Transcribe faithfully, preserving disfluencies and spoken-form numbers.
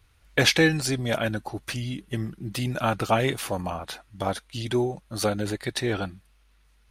Erstellen Sie mir eine Kopie im DIN A drei Format, bat Guido seine Sekretärin.